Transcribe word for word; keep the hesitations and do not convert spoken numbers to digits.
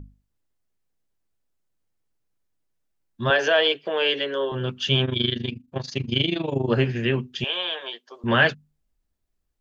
Mas aí com ele no, no time, ele conseguiu reviver o time e tudo mais.